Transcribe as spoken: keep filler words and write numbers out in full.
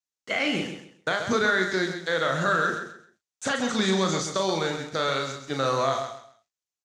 Damn. That put everything at a hurt. Technically, it wasn't stolen because, you know, I,